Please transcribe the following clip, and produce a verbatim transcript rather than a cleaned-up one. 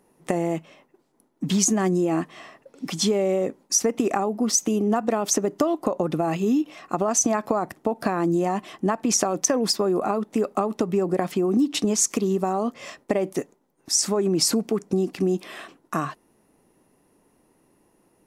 té význania, kde svätý Augustín nabral v sebe toľko odvahy a vlastne ako akt pokánia napísal celú svoju autobiografiu, nič neskrýval pred svojimi súputníkmi a